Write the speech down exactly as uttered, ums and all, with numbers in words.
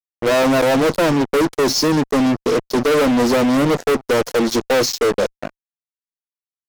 و مقامات آمریکایی توصیه می‌کنیم که ابتدا با نظامیان خود در خلیج فارس صحبت کنند.